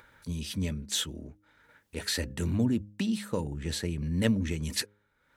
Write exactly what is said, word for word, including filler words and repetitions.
Němců, jak se do moly píchou, že se jim nemůže nic.